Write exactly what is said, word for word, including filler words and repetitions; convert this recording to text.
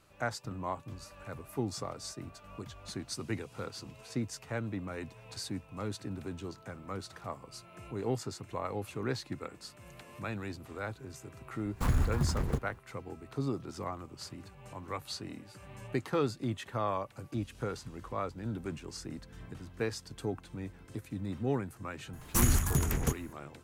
Aston Martins have a full-size seat, which suits the bigger person. Seats can be made to suit most individuals and most cars. We also supply offshore rescue boats. The main reason for that is that the crew don't suffer back trouble because of the design of the seat on rough seas. Because each car and each person requires an individual seat, it is best to talk to me. If you need more information, please call or email.